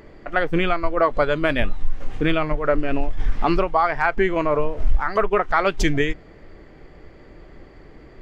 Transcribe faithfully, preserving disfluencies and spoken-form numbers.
అట్లాగే సునీల్ అన్న కూడా ఒక పది అమ్మాను నేను సునీల్ అన్న కూడా అమ్మాను అందరూ బాగా హ్యాపీగా ఉన్నారు అంగడి కూడా కళ వచ్చింది